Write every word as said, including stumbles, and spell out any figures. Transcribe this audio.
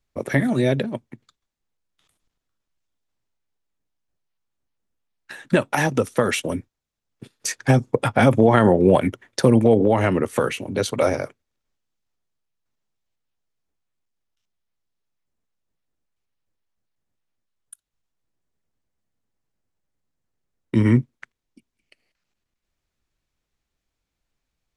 Apparently, I don't. No, I have the first one. I have, I have Warhammer one. Total War Warhammer, the first one. That's what I have. Hmm.